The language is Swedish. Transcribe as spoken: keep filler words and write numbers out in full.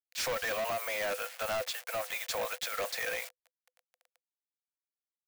fördelarna med den här typen av digital returhantering.